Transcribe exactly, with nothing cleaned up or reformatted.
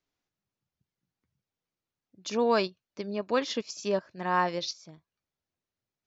джой ты мне больше всех нравишься